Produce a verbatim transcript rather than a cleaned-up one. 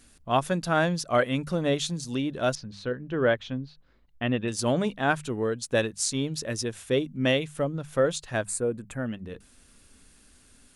Oftentimes, our inclinations lead us in certain directions, and it is only afterwards that it seems as if fate may from the first have so determined it.